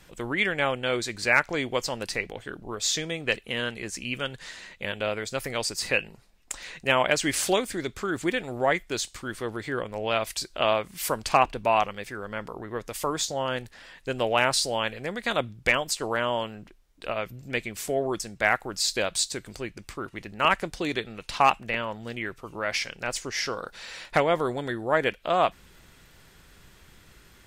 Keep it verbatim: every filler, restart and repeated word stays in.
The reader now knows exactly what's on the table here. We're assuming that n is even, and uh, there's nothing else that's hidden. Now, as we flow through the proof, we didn't write this proof over here on the left uh, from top to bottom, if you remember. We wrote the first line, then the last line, and then we kind of bounced around uh, making forwards and backwards steps to complete the proof. We did not complete it in the top-down linear progression, that's for sure. However, when we write it up,